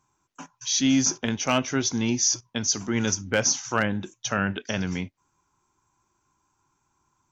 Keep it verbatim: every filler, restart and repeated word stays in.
She's Enchantra's niece and Sabrina's best friend turned enemy.